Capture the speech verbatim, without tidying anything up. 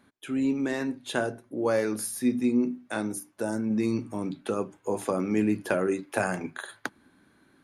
Three men chat while sitting and standing on top of a military tank.